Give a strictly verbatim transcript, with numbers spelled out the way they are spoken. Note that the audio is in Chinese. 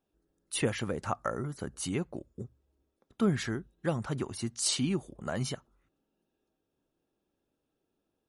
却是为他儿子解蛊，顿时让他有些骑虎难下。